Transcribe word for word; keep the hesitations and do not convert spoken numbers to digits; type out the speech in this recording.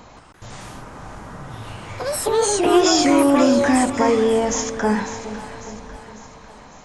Веселенькая поездка.